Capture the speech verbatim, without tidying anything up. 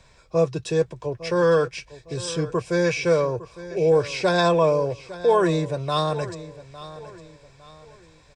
of the typical church is superficial or shallow or even non-existent.